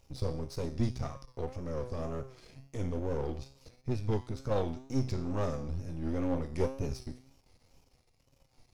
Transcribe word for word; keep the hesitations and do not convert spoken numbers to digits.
some would say the top ultramarathoner in the world. His book is called Eat and Run, and you're going to want to get this.